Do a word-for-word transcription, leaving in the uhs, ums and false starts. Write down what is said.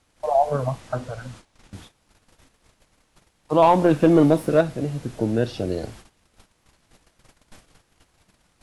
طول عمر مصر حتى الآن. طول عمر الفيلم المصري رايح في ناحية الكوميرشال يعني.